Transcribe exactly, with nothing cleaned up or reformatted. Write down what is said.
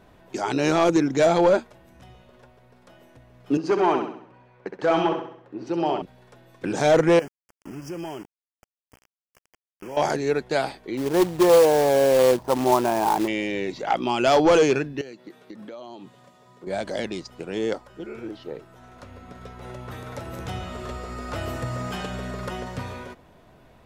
يعني هذه القهوة من زمان، التمر من زمان، الهرة من زمان. الواحد يرتاح يرد يسمونه يعني مال أول يرد قدام ويقعد يستريح كل شيء.